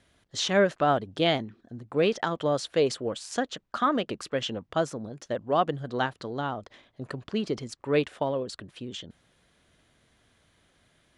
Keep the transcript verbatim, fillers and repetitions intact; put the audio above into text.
The sheriff bowed again, and the great outlaw's face wore such a comic expression of puzzlement that Robin Hood laughed aloud and completed his great follower's confusion.